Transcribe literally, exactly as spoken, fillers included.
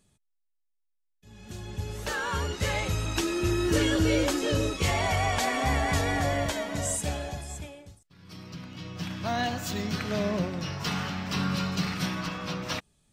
I think, Lord,